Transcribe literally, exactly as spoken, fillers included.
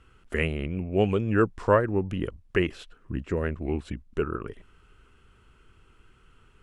"Vain woman, your pride will be abased," rejoined Wolsey bitterly.